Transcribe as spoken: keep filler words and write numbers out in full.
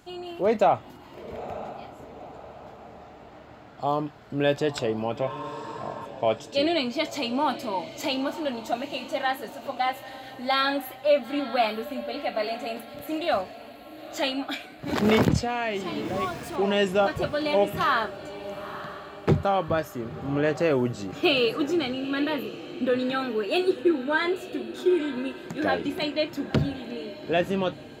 Waiter. Um, mlete chai moto. Hot tea. Yenu nengisha chai moto. Chai moto ndo nichomeke iterase esophagus, lungs everywhere. Ndo simpeleke Valentine's. Sindio? Chai moto. Ni chai. Like unaweza. Patebole ni served. Sawa basi, mlete uji. Hey, uji na nini mandazi? Ndo ninyongwe. Yani you want to kill me. You have decided to kill me. Lazima